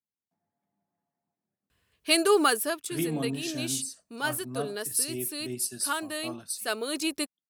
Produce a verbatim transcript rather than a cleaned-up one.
ہندو مذہب چھُ زندگی نِش مزٕ تُلنَس سۭتۍ سۭتۍ خاندٲنی، سمٲجی تہٕ